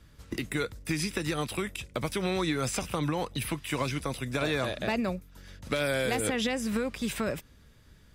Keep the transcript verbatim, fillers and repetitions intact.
et que t'hésites à dire un truc, à partir du moment où il y a eu un certain blanc, il faut que tu rajoutes un truc derrière. Bah non. Bah... La sagesse veut qu'il faut...